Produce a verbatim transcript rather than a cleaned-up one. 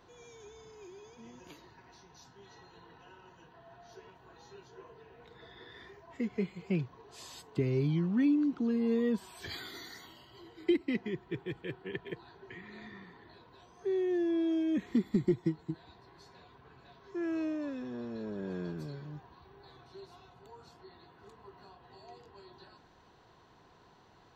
Hey, hey, hey, hey, stay ringless.